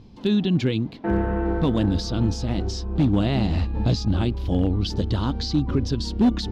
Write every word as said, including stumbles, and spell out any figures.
food and drink. But when the sun sets, beware. As night falls, the dark secrets of Spook's